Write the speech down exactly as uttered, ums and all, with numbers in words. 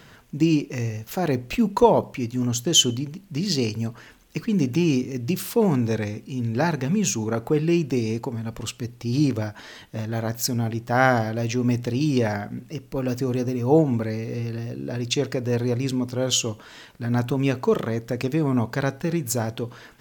di eh, fare più copie di uno stesso di- disegno e quindi di diffondere in larga misura quelle idee come la prospettiva, eh, la razionalità, la geometria e poi la teoria delle ombre, eh, la ricerca del realismo attraverso l'anatomia corretta che avevano caratterizzato